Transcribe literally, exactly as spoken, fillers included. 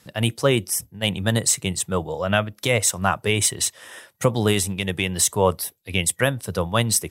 and he played ninety minutes against Millwall, and I would guess on that basis probably isn't going to be in the squad against Brentford on Wednesday.